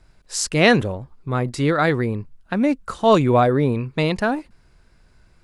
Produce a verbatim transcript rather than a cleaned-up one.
Scandal? My dear Irene. I may call you Irene, mayn't I?